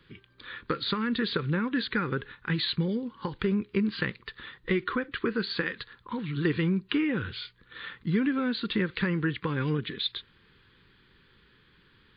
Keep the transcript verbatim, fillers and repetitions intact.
But scientists have now discovered a small hopping insect equipped with a set of living gears. University of Cambridge biologists